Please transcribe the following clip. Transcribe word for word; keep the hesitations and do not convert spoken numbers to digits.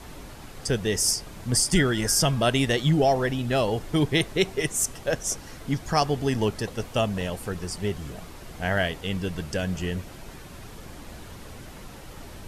to this mysterious somebody that you already know who it is, because you've probably looked at the thumbnail for this video. Alright, into the dungeon.